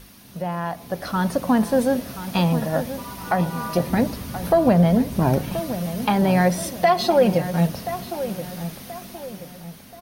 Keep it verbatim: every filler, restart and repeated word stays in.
that the consequences of anger are different for women, right. and they are especially different